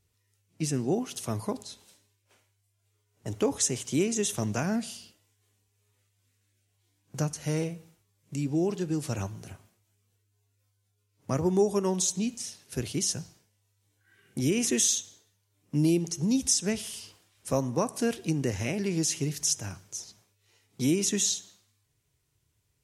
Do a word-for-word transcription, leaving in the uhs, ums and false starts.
is een woord van God. En toch zegt Jezus vandaag dat hij die woorden wil veranderen. Maar we mogen ons niet vergissen. Jezus neemt niets weg van wat er in de Heilige Schrift staat. Jezus